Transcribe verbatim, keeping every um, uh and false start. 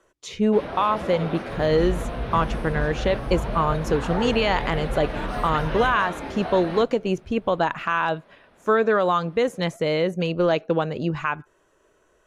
too often because entrepreneurship is on social media and it's like on blast. People look at these people that have further along businesses, maybe like the one that you have